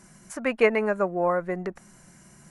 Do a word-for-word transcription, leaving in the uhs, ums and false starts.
the beginning of the War of Independence.